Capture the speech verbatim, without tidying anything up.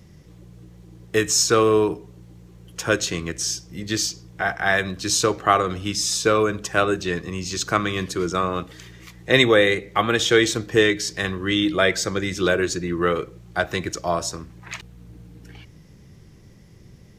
it's so touching. It's you just I, I'm just so proud of him. He's so intelligent and he's just coming into his own. Anyway, I'm gonna show you some pics and read like some of these letters that he wrote. I think it's awesome.